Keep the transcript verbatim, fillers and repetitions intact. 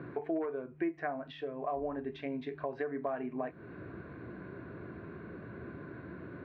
Before the big talent show, I wanted to change it because everybody liked